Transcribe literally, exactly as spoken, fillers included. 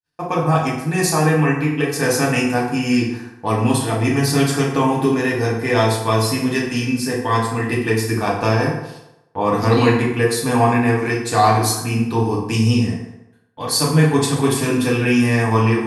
पर हाँ, इतने सारे मल्टीप्लेक्स ऐसा नहीं था कि ऑलमोस्ट अभी मैं सर्च करता हूँ तो मेरे घर के आसपास ही मुझे तीन से पांच मल्टीप्लेक्स दिखाता है। और हर जी। मल्टीप्लेक्स में ऑन एन एवरेज चार स्क्रीन तो होती ही हैं। और सब में कुछ ना कुछ फिल्म चल रही है हॉलीवुड